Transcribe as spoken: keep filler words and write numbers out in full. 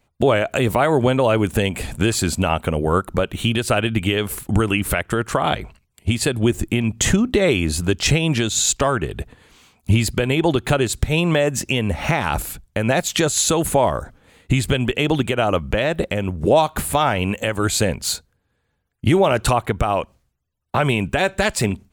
Boy, if I were Wendell, I would think this is not going to work, but he decided to give Relief Factor a try. He said within two days, the changes started. He's been able to cut his pain meds in half, and that's just so far. He's been able to get out of bed and walk fine ever since. You want to talk about, I mean, that that's in,